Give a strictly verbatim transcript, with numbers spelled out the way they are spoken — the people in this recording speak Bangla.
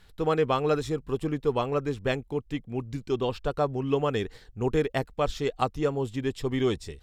বর্তমানে বাংলাদেশের প্রচলিত বাংলাদেশ ব্যাংক কর্তৃক মুদ্রিত দশ টাকা মূল্যমানের নোটের একপার্শ্বে আতিয়া মসজিদের ছবি রয়েছে